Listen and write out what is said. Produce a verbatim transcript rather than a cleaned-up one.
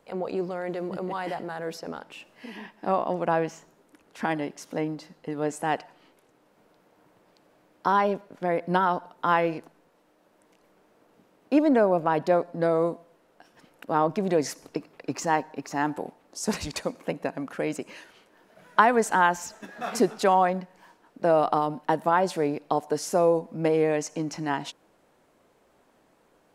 and what you learned and, and why that matters so much. Oh, what I was trying to explain to, it was that I very now I even though if I don't know, well, I'll give you the ex exact example so that you don't think that I'm crazy. I was asked to join the um, advisory of the Seoul Mayors International.